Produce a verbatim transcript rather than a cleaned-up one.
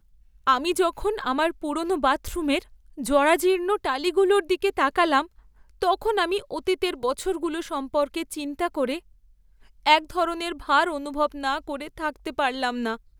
আমি যখন আমার পুরনো বাথরুমের জরাজীর্ণ টালিগুলোর দিকে তাকালাম, তখন আমি অতীতের বছরগুলো সম্পর্কে চিন্তা করে এক ধরনের ভার অনুভব না করে থাকতে পারলাম না।